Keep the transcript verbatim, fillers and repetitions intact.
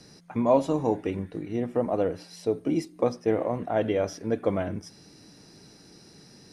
I'm also hoping to hear from others, so please post your own ideas in the comments.